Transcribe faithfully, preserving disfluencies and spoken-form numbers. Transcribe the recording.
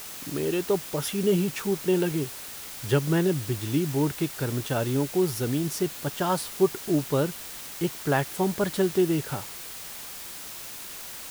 मेरे तो पसीने ही छूटने लगे जब मैंने बिजली बोर्ड के कर्मचारियों को ज़मीन से पचास फुट ऊपर एक प्लेटफ़ॉर्म पर चलते देखा।